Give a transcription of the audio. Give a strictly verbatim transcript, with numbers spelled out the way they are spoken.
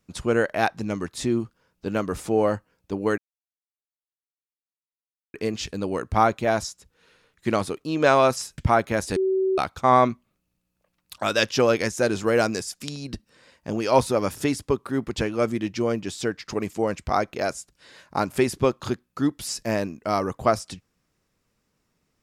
On Twitter, at the number two, the number four, the word inch, and the word podcast. You can also email us, podcast at dot com. Uh, that show, like I said, is right on this feed. And we also have a Facebook group, which I'd love you to join. Just search twenty-four inch Podcast on Facebook. Click groups and uh, request to